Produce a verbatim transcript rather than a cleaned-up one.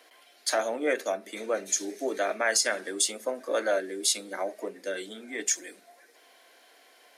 彩虹乐团平稳逐步地迈向流行风格的流行摇滚的音乐主流。